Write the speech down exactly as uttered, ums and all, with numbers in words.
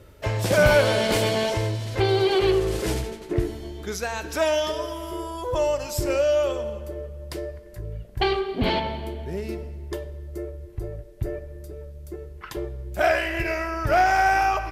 Cause I don't wanna slow, baby. Hanging around